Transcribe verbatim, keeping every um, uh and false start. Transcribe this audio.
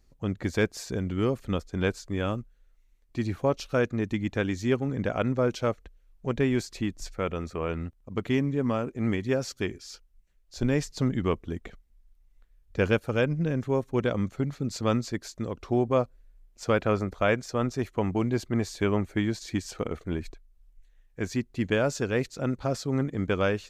und Gesetzentwürfen aus den letzten Jahren, die die fortschreitende Digitalisierung in der Anwaltschaft und der Justiz fördern sollen. Aber gehen wir mal in medias res. Zunächst zum Überblick. Der Referentenentwurf wurde am fünfundzwanzigsten Oktober zweitausenddreiundzwanzig vom Bundesministerium für Justiz veröffentlicht. Er sieht diverse Rechtsanpassungen im Bereich